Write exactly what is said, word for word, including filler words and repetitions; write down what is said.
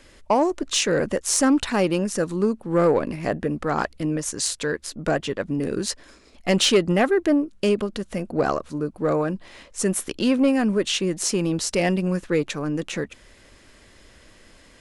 all but sure that some tidings of Luke Rowan had been brought in Missus Sturt's budget of news, and she had never been able to think well of Luke Rowan since the evening on which she had seen him standing with Rachel in the church.